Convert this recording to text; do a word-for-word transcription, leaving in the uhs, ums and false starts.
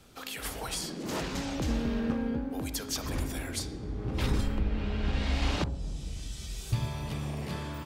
Look, your voice. Well, we took something of theirs.